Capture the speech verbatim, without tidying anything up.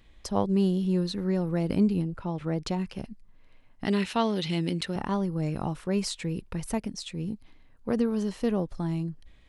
told me he was a real red Indian called Red Jacket, and I followed him into an alleyway off Race Street by second Street, where there was a fiddle playing.